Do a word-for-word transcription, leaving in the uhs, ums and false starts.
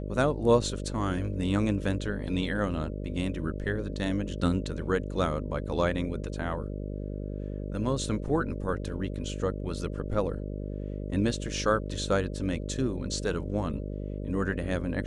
Without loss of time, the young inventor and the aeronaut began to repair the damage done to the Red Cloud by colliding with the tower. The most important part to reconstruct was the propeller, and Mister Sharp decided to make two instead of one in order to have an extra